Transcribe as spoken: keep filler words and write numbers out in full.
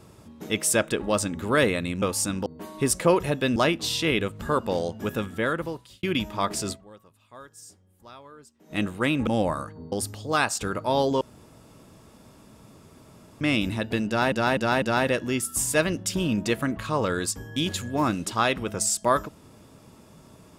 Except it wasn't gray anymore, symbol. His coat had been light shade of purple, with a veritable cutie pox's worth of hearts, flowers, and rainbows plastered all over. Mane had been dyed, dyed, dyed, dyed at least seventeen different colors, each one tied with a sparkle.